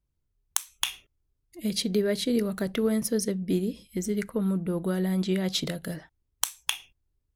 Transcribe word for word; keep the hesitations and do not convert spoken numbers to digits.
Ekidiba kiri wakati w'ensozi ebbiri eziriko omuddo ogwa langi ya kiragala.